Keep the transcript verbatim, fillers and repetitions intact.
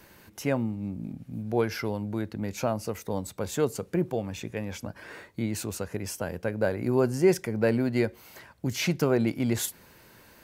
тем больше он будет иметь шансов, что он спасется при помощи, конечно, Иисуса Христа и так далее. И вот здесь, когда люди учитывали или